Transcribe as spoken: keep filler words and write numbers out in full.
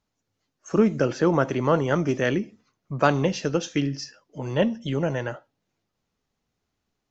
Fruit del seu matrimoni amb Vitel·li, van néixer dos fills, un nen i una nena.